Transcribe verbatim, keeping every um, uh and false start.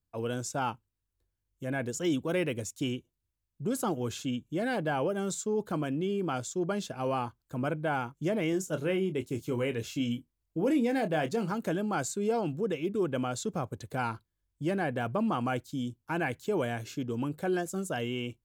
a wurinsa. Yana da tsayi ƙwarai da gaske. Dutsen Oshi yana da waɗansu kamanni masu ban sha'awa kamar da yanayin tsirrai da ke kewaye da shi. Wurin yana da jan hankalin masu yawon buɗe ido da masu fafutuka. Yana da ban mamaki, ana kewaya shi domin kallon tsuntsaye